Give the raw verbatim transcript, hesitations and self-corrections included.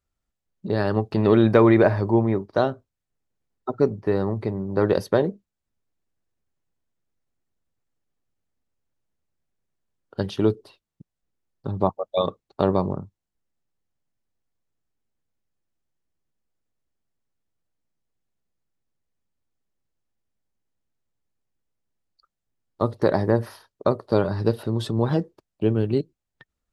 يعني ممكن نقول دوري بقى هجومي وبتاع. اعتقد ممكن دوري اسباني. انشيلوتي. اربع مرات اربع مرات. اكتر اهداف اكتر اهداف في موسم واحد بريمير ليج.